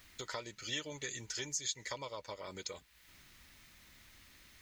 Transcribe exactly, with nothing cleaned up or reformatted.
Zur Kalibrierung der intrinsischen Kameraparameter.